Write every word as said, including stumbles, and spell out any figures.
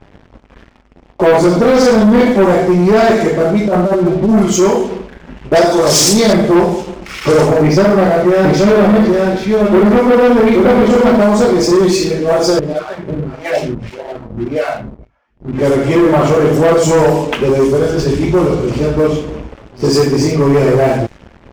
Concentrarse en el mes por actividades que permitan dar impulso, dar conocimiento, profundizar una cantidad de acciones, una cantidad de acciones, pero no perder de vista que es una causa que se debe llevarse adelante en un diario, cotidiano, y que requiere mayor esfuerzo de los diferentes equipos los trescientos sesenta y cinco días del año.